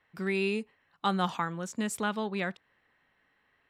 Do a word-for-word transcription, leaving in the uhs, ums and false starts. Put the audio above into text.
agree on the harmlessness level. We are